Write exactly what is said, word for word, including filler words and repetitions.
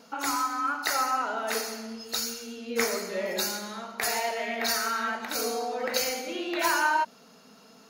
ओढ़ना करना छोड़ दिया।